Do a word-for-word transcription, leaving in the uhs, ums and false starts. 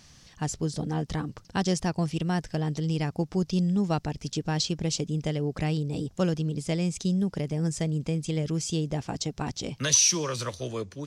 a spus Donald Trump. Acesta a confirmat că la întâlnirea cu Putin nu va participa și președintele Ucrainei. Volodymyr Zelensky nu crede însă în intențiile Rusiei de a face pace.